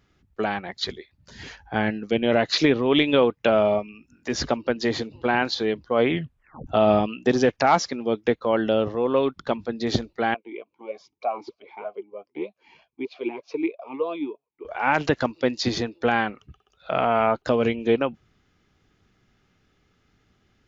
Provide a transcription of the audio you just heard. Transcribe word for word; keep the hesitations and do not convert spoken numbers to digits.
plan actually. And when you're actually rolling out um, this compensation plans to the employee, um, there is a task in Workday called a rollout compensation plan to employees task we have in Workday, which will actually allow you to add the compensation plan uh, covering, you know,